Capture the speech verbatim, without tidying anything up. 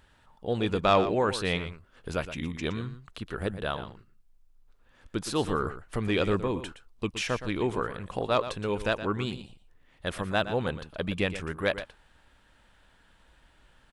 only the Bao Or saying, "Is that you, Jim? Keep your head down." But Silver, from the other boat, looked sharply over and called out to know if that were me, and from that moment I began to regret